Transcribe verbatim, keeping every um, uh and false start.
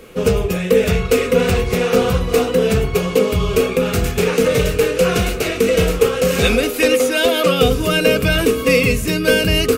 مثل ساره ولا به في زمنك